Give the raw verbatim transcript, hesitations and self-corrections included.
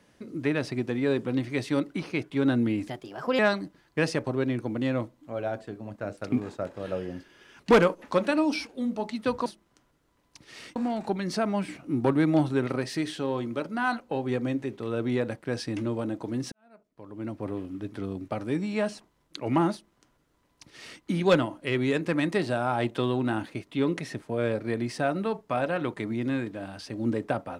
de la Secretaría de Planificación y Gestión Administrativa. Julián, gracias por venir, compañero. Hola, Axel, ¿cómo estás? Saludos a toda la audiencia. Bueno, contanos un poquito cómo comenzamos. Volvemos del receso invernal. Obviamente todavía las clases no van a comenzar, por lo menos por dentro de un par de días o más. Y bueno, evidentemente ya hay toda una gestión que se fue realizando para lo que viene de la segunda etapa